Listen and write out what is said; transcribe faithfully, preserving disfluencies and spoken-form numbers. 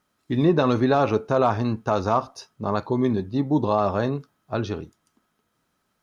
Il naît dans le village Talla N'Tazart, dans la commune d'Ibou Draharen, Algérie.